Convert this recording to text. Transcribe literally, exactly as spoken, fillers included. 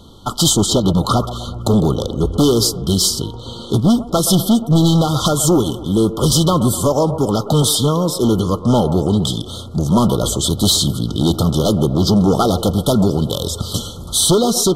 Parti social-démocrate congolais, le P S D C. Et puis, Pacifique Ninahazoué, le président du Forum pour la conscience et le développement au Burundi, mouvement de la société civile. Il est en direct de Bujumbura, la capitale burundaise. Cela s'est